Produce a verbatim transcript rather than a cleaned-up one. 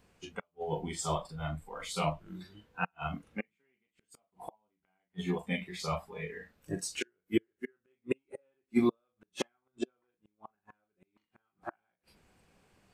double what we sell it to them for. So um, make sure you get yourself a quality bag because you'll thank yourself later. It's true. If you're a big meathead, you love the challenge of it, you want to have an eighty pound pack,